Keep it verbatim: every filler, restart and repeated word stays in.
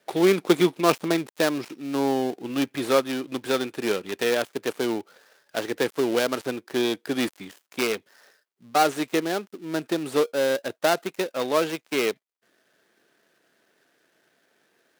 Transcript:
concluindo com aquilo que nós também dissemos no, no, episódio, no episódio anterior, e até acho que até foi o, acho que até foi o Emerson que, que disse isto, que é, basicamente, mantemos a, a, a tática, a lógica é